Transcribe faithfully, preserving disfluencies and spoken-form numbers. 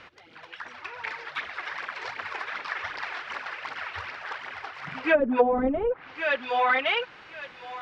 Good morning. Good morning.